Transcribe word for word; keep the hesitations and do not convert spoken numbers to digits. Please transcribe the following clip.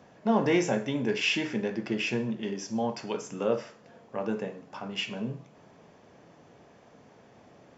Nowadays I think the shift in education is more towards love rather than punishment